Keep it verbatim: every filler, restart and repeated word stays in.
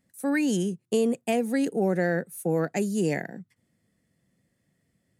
free in every order for a year.